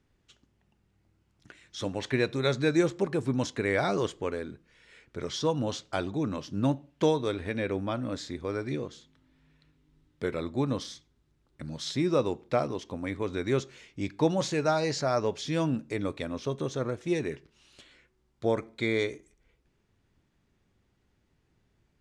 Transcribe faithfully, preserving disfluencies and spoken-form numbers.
Somos criaturas de Dios porque fuimos creados por Él, pero somos algunos, no todo el género humano es hijo de Dios, pero algunos hemos sido adoptados como hijos de Dios. ¿Y cómo se da esa adopción en lo que a nosotros se refiere? Porque